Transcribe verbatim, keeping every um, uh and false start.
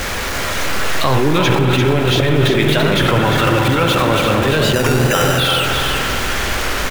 Algunes continuen sent utilitzades com a alternatives a les banderes ja pintades.